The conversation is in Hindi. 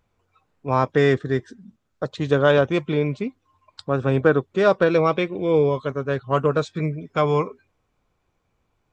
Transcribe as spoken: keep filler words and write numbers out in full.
वहां पे फिर एक अच्छी जगह आ जाती है प्लेन सी, बस वहीं पे रुक के। और पहले वहां पे एक वो हुआ करता था, एक हॉट वाटर स्प्रिंग का वो।